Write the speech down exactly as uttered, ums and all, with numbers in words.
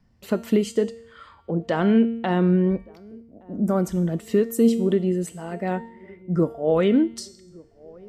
verpflichtet. Und dann ähm, neunzehnhundertvierzig wurde dieses Lager geräumt